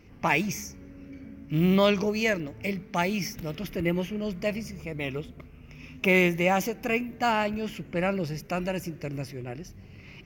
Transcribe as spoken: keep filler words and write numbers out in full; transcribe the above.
país, no el gobierno, el país. Nosotros tenemos unos déficits gemelos que desde hace treinta años superan los estándares internacionales